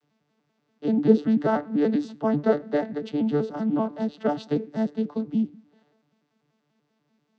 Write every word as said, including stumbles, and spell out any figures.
In this regard, we are disappointed that the changes are not as drastic as they could be.